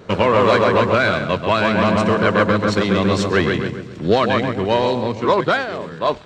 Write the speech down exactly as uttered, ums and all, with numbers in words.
Before a regular band, the flying monster ever been seen on the screen. Warning to all motion. Slow down!